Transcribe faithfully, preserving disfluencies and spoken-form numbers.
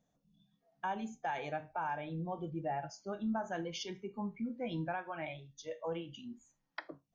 Alistair appare in modo diverso in base alle scelte compiute in Dragon Age Origins.